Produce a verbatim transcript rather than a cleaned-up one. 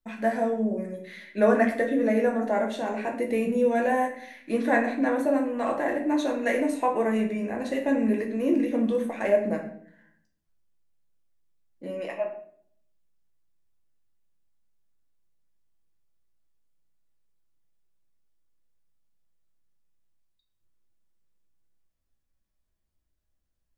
لوحدها، ويعني لو نكتفي بالعيلة وما نتعرفش على حد تاني، ولا ينفع ان احنا مثلا نقطع عيلتنا عشان لقينا صحاب قريبين. انا شايفة ان الاتنين ليهم دور في حياتنا. يعني أنا-